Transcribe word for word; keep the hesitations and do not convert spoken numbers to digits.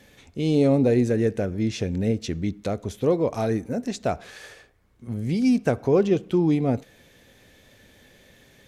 I onda iza ljeta više neće biti tako strogo, ali znate šta, vi također tu imate